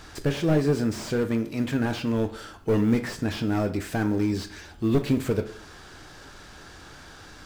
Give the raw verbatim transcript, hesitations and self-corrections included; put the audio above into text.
Specializes in serving international or mixed nationality families looking for the